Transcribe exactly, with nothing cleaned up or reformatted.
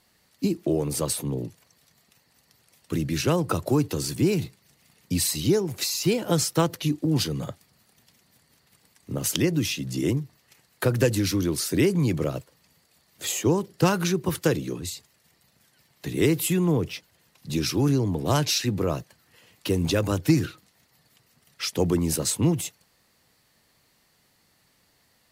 И он заснул. Прибежал какой-то зверь и съел все остатки ужина. На следующий день, когда дежурил средний брат, все так же повторилось. Третью ночь дежурил младший брат, Кенджа-Батыр. Чтобы не заснуть,